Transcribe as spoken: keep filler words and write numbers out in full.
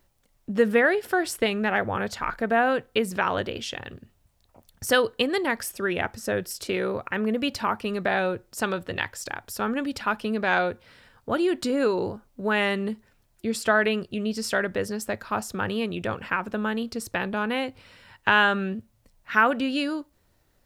The very first thing that I want to talk about is validation. So in the next three episodes too, I'm going to be talking about some of the next steps. So I'm going to be talking about what do you do when you're starting, you need to start a business that costs money and you don't have the money to spend on it. Um, how do you